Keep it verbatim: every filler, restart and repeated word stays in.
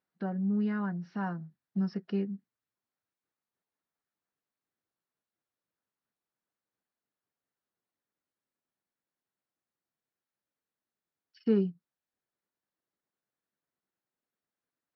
espiritual muy avanzado. No sé qué. Sí,